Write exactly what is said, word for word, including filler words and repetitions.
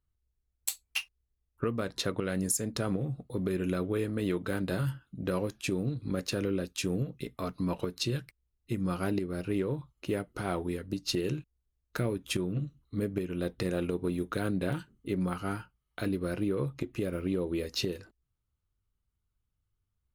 Robert Chagulanyi Sentamu obedo lawer me Uganda dok ocung macalo lacung i ot moko cik i mwaka alip aryo ki apar wiye abicel ka ocung me bedo latelo lobo Uganda i mwaka alip aryo ki pyera aryo wiye acel.